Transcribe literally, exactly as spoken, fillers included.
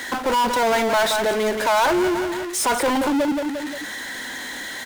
Pronto, lá embaixo da minha casa, só que eu nunca